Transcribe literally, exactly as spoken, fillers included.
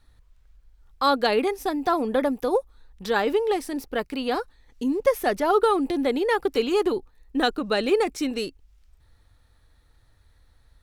ఆ గైడెన్స్ అంతా ఉండడంతో డ్రైవింగ్ లైసెన్స్ ప్రక్రియ ఇంత సజావుగా ఉంటుందని నాకు తెలియదు. నాకు భలే నచ్చింది!